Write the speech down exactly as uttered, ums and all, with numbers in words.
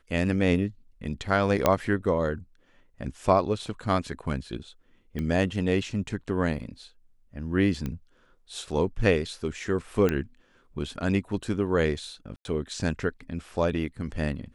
Animated, entirely off your guard, and thoughtless of consequences, imagination took the reins, and reason, slow-paced though sure-footed, was unequal to the race of so eccentric and flighty a companion.